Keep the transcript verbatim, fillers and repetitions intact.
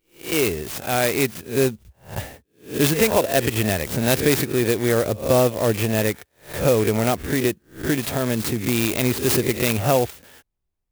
is. Uh, it, uh, there's a thing called epigenetics, and that's basically that we are above our genetic code, and we're not prede- predetermined to be any specific thing, health,